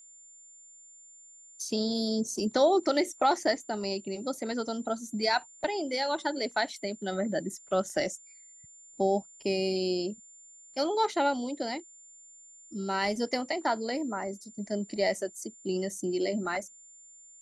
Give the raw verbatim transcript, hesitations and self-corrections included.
Sim, sim. Tô, tô nesse processo também, é que nem você, mas eu tô no processo de aprender a gostar de ler. Faz tempo, na verdade, esse processo. Porque eu não gostava muito, né? Mas eu tenho tentado ler mais. Tô tentando criar essa disciplina, assim, de ler mais.